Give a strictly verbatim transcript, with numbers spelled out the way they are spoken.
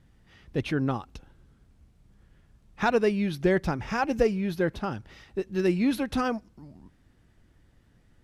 that you're not? How do they use their time? How did they use their time? Do they use their time